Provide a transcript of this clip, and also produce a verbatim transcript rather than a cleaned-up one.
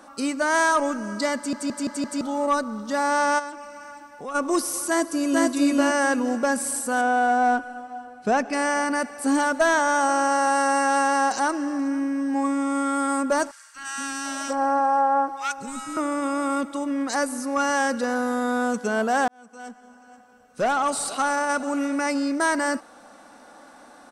إذا رجت رجا وبست الجبال بسا فكانت هباء منبثا وكنتم أزواجا ثلاثة فأصحاب الميمنة